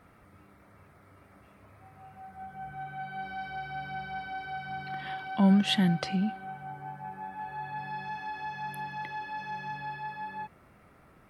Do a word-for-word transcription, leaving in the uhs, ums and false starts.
Om Shanti.